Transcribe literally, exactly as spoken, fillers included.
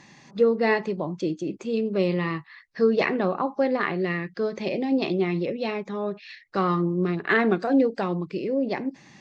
Yoga thì bọn chị chỉ thiên về là thư giãn đầu óc với lại là cơ thể nó nhẹ nhàng dẻo dai thôi. Còn mà ai mà có nhu cầu mà kiểu giảm